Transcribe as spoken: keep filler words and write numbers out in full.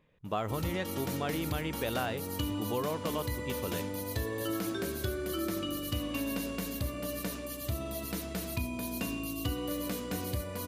বাঢ়নীৰে কোব মাৰি মাৰি পেলাই গোবৰৰ তলত পুতি থলে।